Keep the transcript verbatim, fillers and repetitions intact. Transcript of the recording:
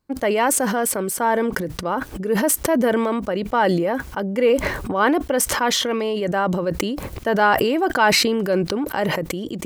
तया सह संसारं कृत्वा गृहस्थधर्मं परिपाल्य अग्रे वानप्रस्थाश्रमे यदा भवति तदा एव काशीं गन्तुम् अर्हति इति।